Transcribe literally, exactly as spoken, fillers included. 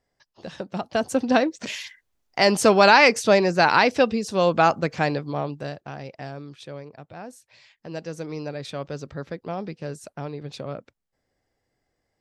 about that sometimes. And so what I explain is that I feel peaceful about the kind of mom that I am showing up as. And that doesn't mean that I show up as a perfect mom, because I don't even show up